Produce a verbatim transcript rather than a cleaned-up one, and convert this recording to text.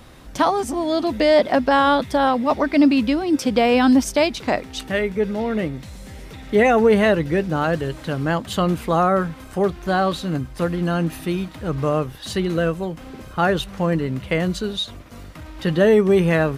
Tell us a little bit about uh, what we're going to be doing today on the Stagecoach. Hey, good morning. Yeah, we had a good night at uh, Mount Sunflower, four thousand thirty-nine feet above sea level, highest point in Kansas. Today we have